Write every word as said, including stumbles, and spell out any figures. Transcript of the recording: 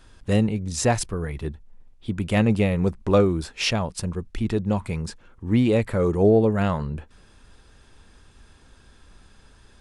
Then, exasperated, he began again with blows, shouts, and repeated knockings, re-echoed all around.